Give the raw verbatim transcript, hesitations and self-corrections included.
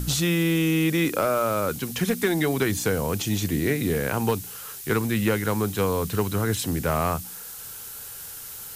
진실이 아, 좀 퇴색되는 경우도 있어요. 진실이. 예, 한번 여러분들 이야기를 한번 저 들어보도록 하겠습니다.